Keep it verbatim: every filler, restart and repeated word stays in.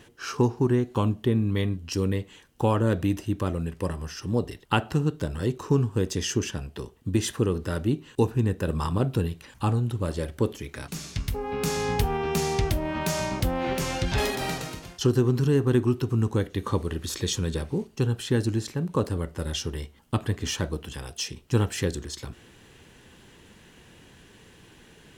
শহুরে কন্টেনমেন্ট জোনে কড়া বিধি পালনের পরামর্শ মোদির। আত্মহত্যা নয়, খুন হয়েছে সুশান্ত, বিস্ফোরক দাবি অভিনেতার মামার। দৈনিক আনন্দবাজার পত্রিকা। শ্রোতা বন্ধুরা, এবারে গুরুত্বপূর্ণ কয়েকটি খবরের বিশ্লেষণে যাব। জনাব সিরাজুল ইসলাম কথাবার্তার আসরে আপনাকে স্বাগত জানাচ্ছি। জনাব সিরাজুল ইসলাম।